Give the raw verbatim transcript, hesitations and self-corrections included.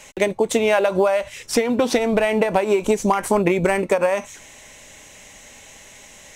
लेकिन कुछ नहीं अलग हुआ है, सेम टू सेम ब्रांड है भाई, एक ही स्मार्टफोन रीब्रांड कर रहा है।